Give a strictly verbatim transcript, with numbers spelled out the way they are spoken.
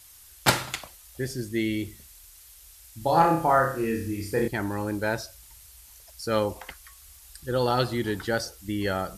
This is the bottom part is the Steadicam rolling vest. So it allows you to adjust the uh,